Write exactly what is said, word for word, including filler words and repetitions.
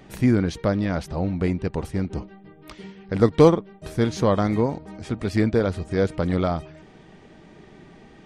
crecido en España hasta un veinte por ciento. El doctor Celso Arango es el presidente de la Sociedad Española